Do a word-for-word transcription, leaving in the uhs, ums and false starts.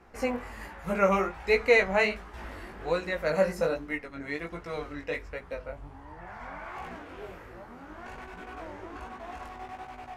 और और देख के भाई बोल दिया फेरारी सर अनबीटेबल, मेरे को तो उल्टा एक्सपेक्ट कर रहा है।